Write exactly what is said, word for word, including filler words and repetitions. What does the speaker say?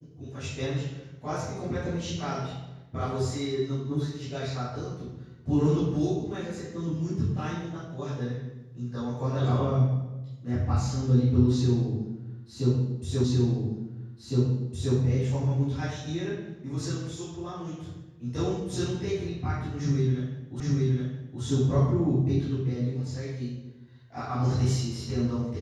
com as pernas quase que completamente esticadas, para você não, não se desgastar tanto, pulando pouco, mas acertando muito timing na corda, né? Então a corda acaba, né, passando ali pelo seu, seu, seu, seu, seu, seu pé de forma muito rasteira e você não precisou pular muito. Então você não tem aquele impacto no joelho, né? O joelho, né? O seu próprio peito do pé ele consegue amortecer esse tendão.